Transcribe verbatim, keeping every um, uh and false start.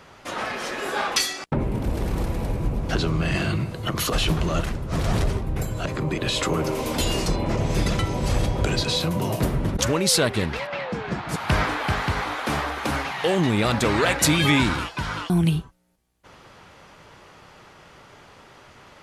As a man, I'm flesh and blood. I can be destroyed. But as a symbol... twenty-second. Only on DirecTV. Oni.